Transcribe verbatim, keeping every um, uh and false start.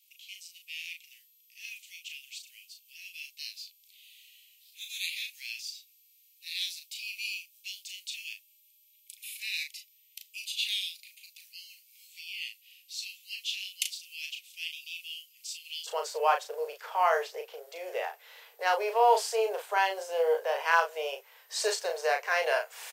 the kids in the back, and they're after each other's throats. Well, how about this? How about a headrest that has a T V built into it? In fact, each child can put their own movie in. So one child wants to watch Finding Nemo, and someone else wants to watch the movie Cars, they can do that. Now, we've all seen the friends that, are, that have the systems that kind of